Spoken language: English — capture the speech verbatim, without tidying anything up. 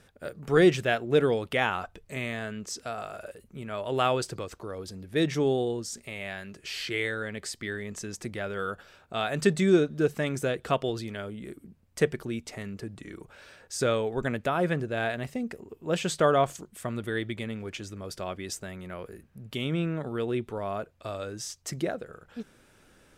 uh, bridge that literal gap and, uh, you know, allow us to both grow as individuals and share in experiences together, uh, and to do the, the things that couples, you know, you typically tend to do. So we're going to dive into that. And I think let's just start off from the very beginning, which is the most obvious thing. You know, gaming really brought us together.